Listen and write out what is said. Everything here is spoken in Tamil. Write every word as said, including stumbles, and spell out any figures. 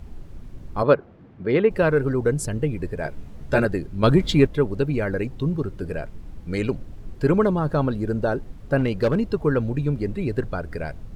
அவர் வேலைக்காரர்களுடன் சண்டையிடுகிறார், தனது மகிழ்ச்சியற்ற உதவியாளரை துன்புறுத்துகிறார், மேலும் திருமணமாகாமல் இருந்தால் தன்னை கவனித்துக் கொள்ள முடியும் என்று எதிர்பார்க்கிறார்.